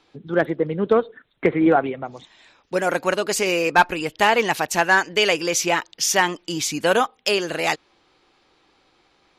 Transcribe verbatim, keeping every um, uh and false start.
dura siete minutos, que se lleva bien, vamos. Bueno, recuerdo que se va a proyectar en la fachada de la iglesia San Isidoro el Real.